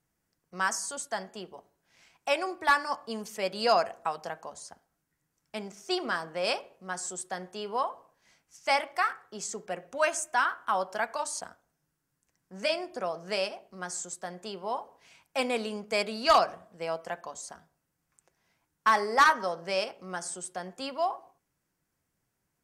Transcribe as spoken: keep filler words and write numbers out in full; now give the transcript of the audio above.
más sustantivo, en un plano inferior a otra cosa, encima de más sustantivo, cerca y superpuesta a otra cosa, dentro de más sustantivo, en el interior de otra cosa, al lado de más sustantivo,